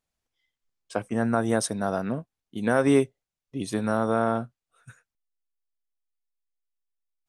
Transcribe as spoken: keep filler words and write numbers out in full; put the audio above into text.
Pues al final nadie hace nada, ¿no? Y nadie dice nada.